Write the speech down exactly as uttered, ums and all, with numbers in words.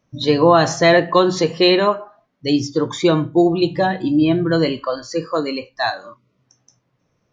Llegó a ser consejero de Instrucción Pública y miembro del Consejo del Estado.